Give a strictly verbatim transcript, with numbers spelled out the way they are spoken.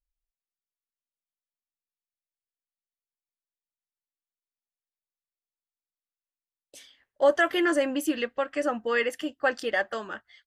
Otro que no sea invisible porque son poderes que cualquiera toma.